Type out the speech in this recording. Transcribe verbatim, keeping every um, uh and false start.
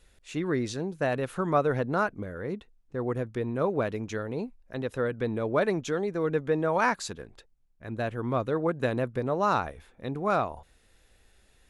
She reasoned that if her mother had not married, there would have been no wedding journey, and if there had been no wedding journey, there would have been no accident, and that her mother would then have been alive and well.